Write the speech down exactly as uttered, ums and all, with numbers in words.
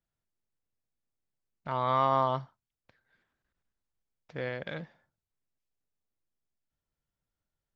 啊，对，